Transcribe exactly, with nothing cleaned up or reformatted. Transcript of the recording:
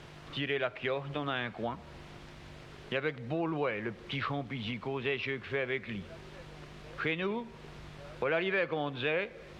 tirer la pioche dans un coin. Et avec Beaulouet, le petit champi qui causait ce que fait avec lui. Chez nous, on arrivait qu'on disait,